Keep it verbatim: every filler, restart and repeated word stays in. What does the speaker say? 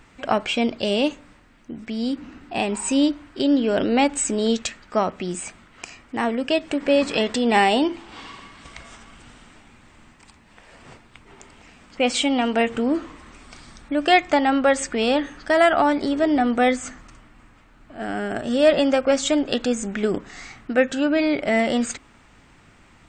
option A, B and C in your maths neat copies. Now look at to page eighty-nine. Question number two. Look at the number square. Color all even numbers. Uh, here in the question it is blue, but you will uh, instead